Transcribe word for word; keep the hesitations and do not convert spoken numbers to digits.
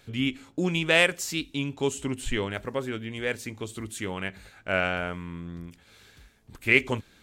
di universi in costruzione. A proposito di universi in costruzione, ehm, che con-